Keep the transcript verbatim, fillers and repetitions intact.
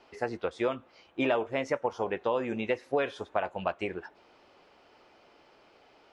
esta situación y la urgencia por sobre todo de unir esfuerzos para combatirla.